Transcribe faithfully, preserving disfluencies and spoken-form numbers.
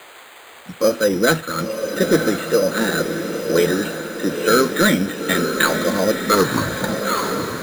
Buffet restaurants typically still have waiters who serve drinks and alcoholic beverages.